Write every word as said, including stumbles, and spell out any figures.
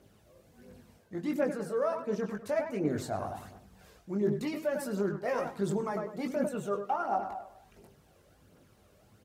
Your defenses are up because you're protecting yourself. When your defenses are down, because when my defenses are up,